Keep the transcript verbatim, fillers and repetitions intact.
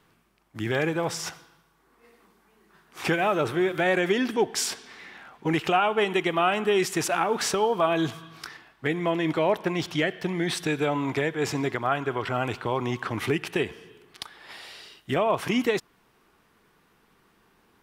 Wie wäre das? Genau, das wäre Wildwuchs. Und ich glaube, in der Gemeinde ist es auch so, weil wenn man im Garten nicht jetten müsste, dann gäbe es in der Gemeinde wahrscheinlich gar nie Konflikte. Ja, Friede ist